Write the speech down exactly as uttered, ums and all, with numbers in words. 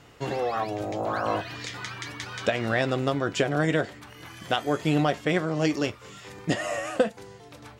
Dang random number generator. Not working in my favor lately.